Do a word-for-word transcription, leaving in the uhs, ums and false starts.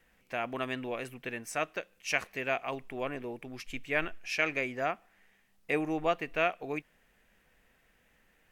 eta abonamendua ez duterentzat, txartera autoan edo autobus tipian salgai da, euro bat eta ogoi